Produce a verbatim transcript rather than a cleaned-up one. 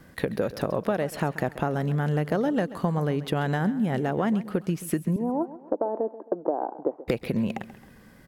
کردوتەوە بەڕێز هاوکار پاڵانیمان لەگەڵە لە کۆمەڵی جوانان یا لاوانی کوردی سیدنیەوە سەبارەت بە دەستپێکردنیە.